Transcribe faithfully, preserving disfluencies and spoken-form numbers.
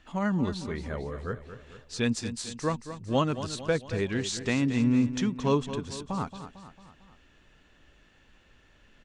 Harmlessly, however, since it struck one of the spectators standing too close to the spot.